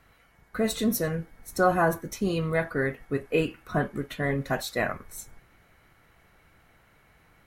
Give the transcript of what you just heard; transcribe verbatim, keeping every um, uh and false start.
Christensen still has the team record with eight punt return touchdowns.